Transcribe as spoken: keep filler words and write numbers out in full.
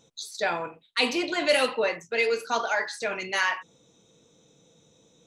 Archstone. I did live at Oakwoods, but it was called Archstone in that